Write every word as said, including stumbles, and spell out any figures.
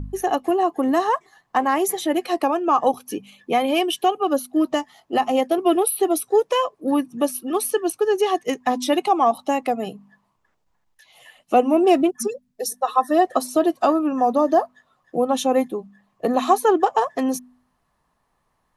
عايزة اكلها كلها، انا عايزة اشاركها كمان مع اختي. يعني هي مش طالبة بسكوتة، لا هي طالبة نص بسكوتة، وبس نص البسكوتة دي هت... هتشاركها مع اختها كمان. فالمهم يا بنتي، الصحفية اتأثرت قوي بالموضوع ده ونشرته. اللي حصل بقى ان